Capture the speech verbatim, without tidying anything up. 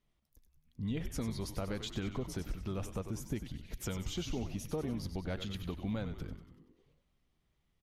Nie chcę zostawiać tylko cyfr dla statystyki. Chcę przyszłą historię wzbogacić w dokumenty.